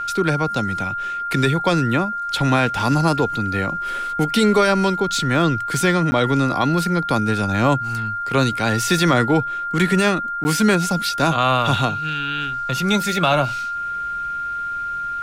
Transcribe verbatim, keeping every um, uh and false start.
시도를 해봤답니다. 근데 효과는요? 정말 단 하나도 없던데요. 웃긴 거에 한번 꽂히면 그 생각 말고는 아무 생각도 안 들잖아요. 음. 그러니까 애쓰지 말고 우리 그냥 웃으면서 삽시다. 아, 음. 신경 쓰지 마라.